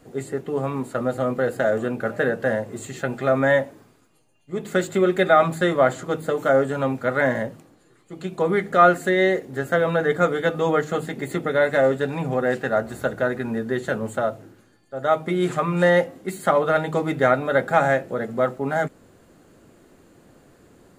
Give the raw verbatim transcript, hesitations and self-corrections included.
इस हेतु हम समय समय पर ऐसा आयोजन करते रहते हैं। इसी श्रृंखला में यूथ फेस्टिवल के नाम से वार्षिकोत्सव का आयोजन हम कर रहे हैं। क्योंकि कोविड काल से जैसा कि हमने देखा विगत दो वर्षों से किसी प्रकार का आयोजन नहीं हो रहे थे राज्य सरकार के निर्देशानुसार, तथापि हमने इस सावधानी को भी ध्यान में रखा है और एक बार पुनः